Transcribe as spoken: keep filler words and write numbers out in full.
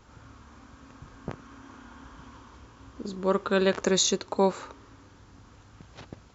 сборка электрощитков